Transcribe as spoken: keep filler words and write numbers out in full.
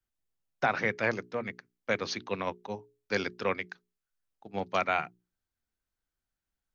tarjetas electrónicas, pero sí conozco de electrónica, como para